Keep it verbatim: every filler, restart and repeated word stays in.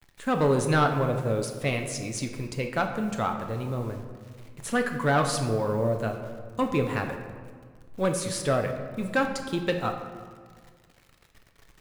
Trouble is not one of those fancies you can take up and drop at any moment. It's like a grouse moor or the opium habit. Once you start it, you've got to keep it up.